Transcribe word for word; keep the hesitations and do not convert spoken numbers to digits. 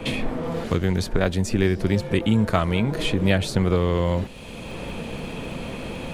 vorbim despre agențiile de turism de incoming și în Iași sunt vreo